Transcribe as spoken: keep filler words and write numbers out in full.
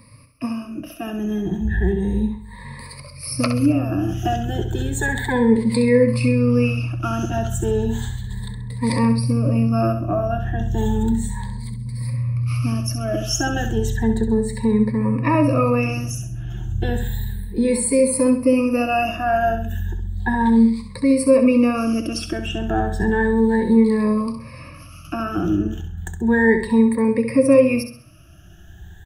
um, feminine and pretty. So yeah, and th these are from Dear Julie on Etsy. I absolutely love all of her things. That's where some of these printables came from. As always, if you see something that I have, um, please let me know in the description box and I will let you know um, where it came from, because I use